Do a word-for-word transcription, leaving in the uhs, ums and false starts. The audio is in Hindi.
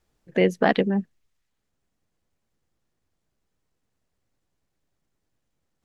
सकते हैं इस बारे में।